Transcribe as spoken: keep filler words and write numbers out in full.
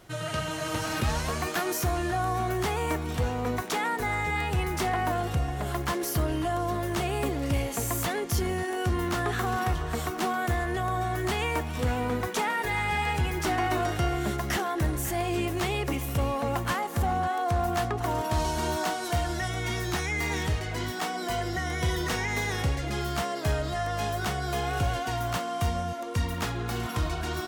I'm so lonely, broken angel. I'm so lonely, listen to my heart. One and only broken angel, come and save me before I fall apart. La la la la la la la la la la.